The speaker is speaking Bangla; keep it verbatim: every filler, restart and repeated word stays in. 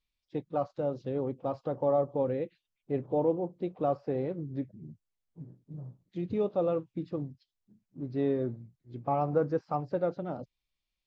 যে ক্লাসটা আছে ওই ক্লাসটা করার পরে এর পরবর্তী ক্লাসে তৃতীয় তলার পিছন যে বারান্দার যে সানসেট আছে না,